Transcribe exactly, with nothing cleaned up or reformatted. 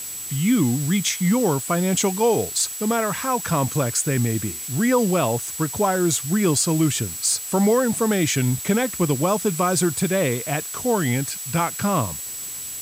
you reach your financial goals, no matter how complex they may be. Real wealth requires real solutions. For more information, connect with a wealth advisor today at Corient dot com.